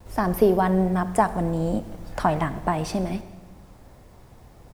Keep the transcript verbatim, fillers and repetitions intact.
สามสี่วันนับจากวันนี้ถอยหลังไปใช่ไหม